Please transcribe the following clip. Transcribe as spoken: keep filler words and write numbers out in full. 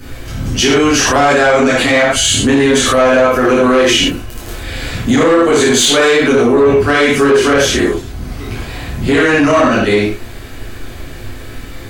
Jews cried out in the camps. Millions cried out for liberation. Europe was enslaved and the world prayed for its rescue. Here in Normandy,